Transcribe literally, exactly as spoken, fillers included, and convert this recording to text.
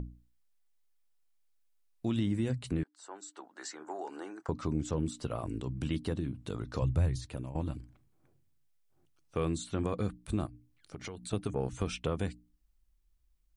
Olivia Knutsson stod i sin våning på Kungsholms strand och blickade ut över Karlbergskanalen. Fönstren var öppna, för trots att det var första veckan